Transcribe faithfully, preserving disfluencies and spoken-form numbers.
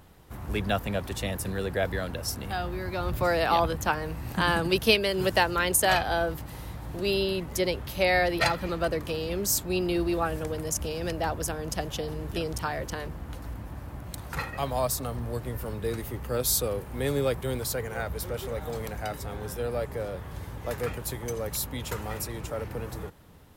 leave nothing up to chance and really grab your own destiny. Oh, we were going for it yeah. all the time. Um, we came in with that mindset of we didn't care the outcome of other games. We knew we wanted to win this game, and that was our intention the entire time. I'm Austin. I'm working from Daily Free Press. So mainly like during the second half, especially like going into halftime, was there like a like a particular like speech or mindset you try to put into the